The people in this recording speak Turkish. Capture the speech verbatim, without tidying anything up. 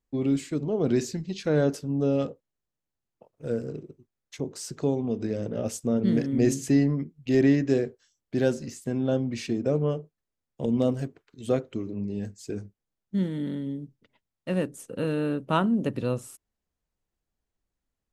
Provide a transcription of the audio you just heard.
uğraşıyordum ama resim hiç hayatımda e, çok sık olmadı yani. Aslında hani me- Hmm. mesleğim gereği de biraz istenilen bir şeydi ama ondan hep uzak durdum niyeyse. Hmm. Evet, e, ben de biraz